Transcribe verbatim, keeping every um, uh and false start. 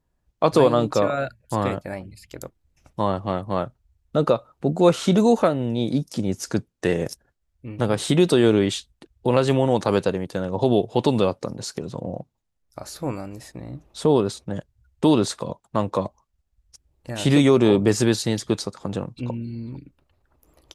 あとは毎なんか、日は作れはてないんですけど。い、はい、はい、はい。なんか、僕は昼ご飯に一気に作って、なんかうん。昼と夜一緒同じものを食べたりみたいなのがほぼほとんどだったんですけれども。あ、そうなんですね。そうですね。どうですかなんか、いや、昼夜結構、別々に作ってたって感じなんですうか？ん。